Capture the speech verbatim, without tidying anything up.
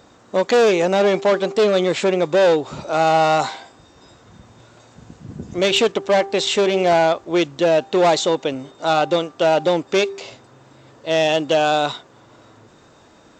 Okay, another important thing when you're shooting a bow, uh, make sure to practice shooting uh, with uh, two eyes open. Uh, don't uh, don't pick and uh,